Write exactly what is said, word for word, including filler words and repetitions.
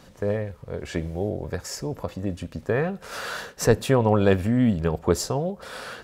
Terre, euh, Gémeaux, Verseau, profiter de Jupiter. Saturne, on l'a vu, il est en Poisson.